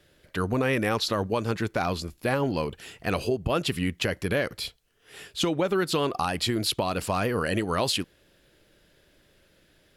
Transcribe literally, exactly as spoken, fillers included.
when I announced our one hundred thousandth download, and a whole bunch of you checked it out. So whether it's on iTunes, Spotify, or anywhere else you